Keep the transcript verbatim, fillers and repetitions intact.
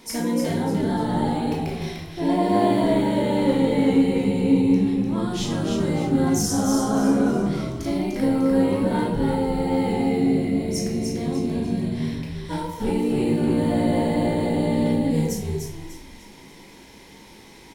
Coming down like rain, wash away my sorrow, take away my pain. It's coming down like I feel it.